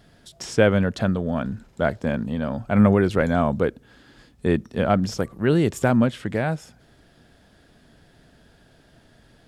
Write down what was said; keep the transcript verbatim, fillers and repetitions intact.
seven or ten to one back then. You know, I don't know what it is right now, but it, it I'm just like, really, it's that much for gas?